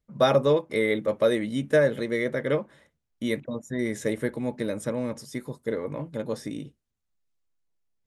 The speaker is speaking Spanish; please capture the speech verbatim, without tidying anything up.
Bardock, el papá de Villita, el rey Vegeta, creo. Y entonces ahí fue como que lanzaron a sus hijos, creo, ¿no? Algo así.